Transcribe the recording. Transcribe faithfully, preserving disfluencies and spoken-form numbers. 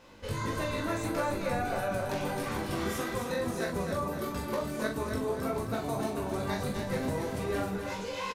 Tem mais que variar. Só corremos, já correu, já correu pra botar forró no ar que a gente quer confiar.